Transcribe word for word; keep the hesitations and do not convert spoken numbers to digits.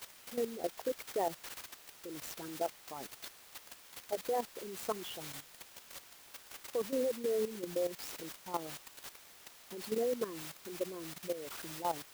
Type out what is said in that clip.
him a quick death in a stand-up fight, a death in sunshine, for he had known remorse and power, and no man can demand more from life.